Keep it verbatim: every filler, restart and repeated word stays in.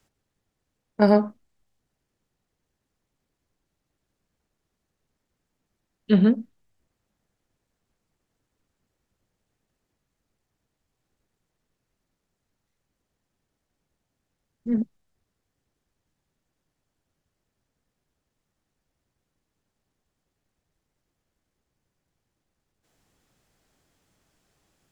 Ajá. Ujú. Ujú.